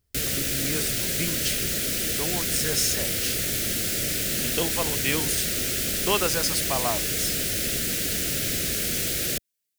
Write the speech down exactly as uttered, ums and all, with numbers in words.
Êxodo vinte, do um ao dezessete. Então falou Deus todas essas palavras.